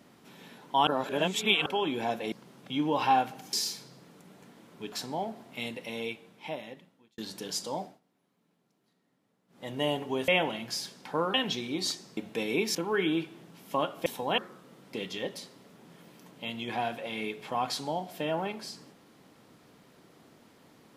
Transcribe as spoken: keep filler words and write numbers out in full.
On Redemption Interval, you have a you will have with proximal and a head, which is distal. And then with phalanx, per phalanges, a base, three phalanx digit, and you have a proximal phalanx,